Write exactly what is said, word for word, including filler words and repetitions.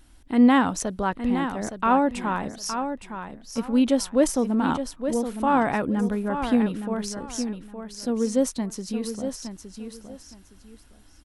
And now, said Black and Panther, now, said Black our, Panther tribes, our tribes, if we just whistle them up, will far outnumber your puny forces, so resistance is useless.